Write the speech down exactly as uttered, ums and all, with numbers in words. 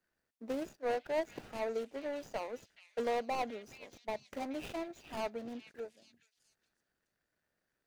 These workers have little resource, below bad resource, but conditions have been improving.